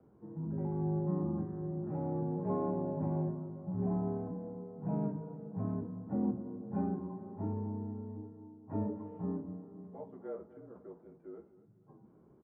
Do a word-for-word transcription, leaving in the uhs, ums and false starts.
Also got a tuner built into it.